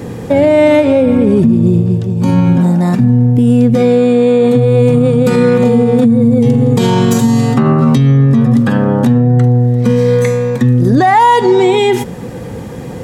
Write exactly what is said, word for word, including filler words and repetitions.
and I'll be there. Let me